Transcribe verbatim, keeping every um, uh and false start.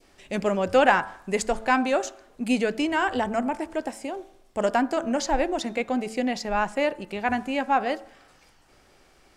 En promotora de estos cambios, guillotina las normas de explotación. Por lo tanto, no sabemos en qué condiciones se va a hacer y qué garantías va a haber.